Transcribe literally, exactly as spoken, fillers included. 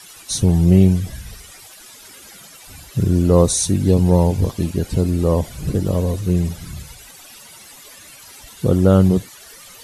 سمین لا سیما بقیت الله فی الارضین و لعن